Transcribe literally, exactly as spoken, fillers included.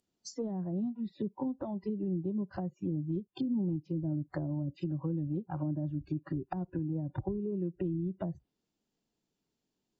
C'est à rien de se contenter d'une démocratie aisée qui nous maintient dans le chaos, a-t-il relevé, avant d'ajouter que appeler à brûler le pays passe